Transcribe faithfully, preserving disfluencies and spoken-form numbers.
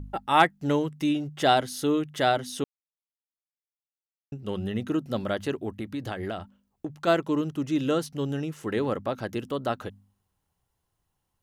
आठ णव तीन चार स चार स नोंदणीकृत क्रमांकाचेर ओटीपी धाडला, उपकार करून तुजी लस नोंदणी फुडें व्हरपा खातीर तो दाखय.